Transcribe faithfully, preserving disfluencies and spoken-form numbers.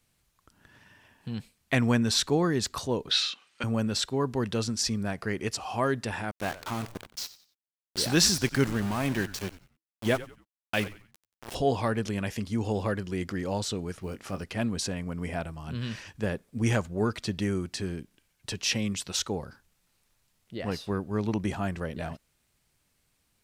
Hmm. And when the score is close and when the scoreboard doesn't seem that great, it's hard to have that confidence. So yeah. This is the good reminder to, yep, yep. I wholeheartedly, and I think you wholeheartedly agree also with what Father Ken was saying when we had him on, mm-hmm. that we have work to do to to change the score. Yes. Like we're we're a little behind right yeah. now.